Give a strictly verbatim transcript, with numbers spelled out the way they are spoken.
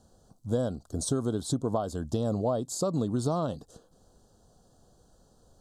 Then, Conservative Supervisor Dan White suddenly resigned.